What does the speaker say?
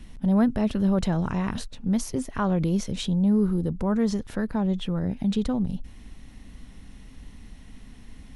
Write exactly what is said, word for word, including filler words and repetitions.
When I went back to the hotel, I asked Missus Allardyce if she knew who the boarders at Fir Cottage were, and she told me.